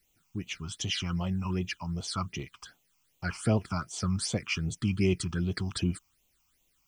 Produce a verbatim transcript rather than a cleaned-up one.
which was to share my knowledge on the subject. I felt that some sections deviated a little too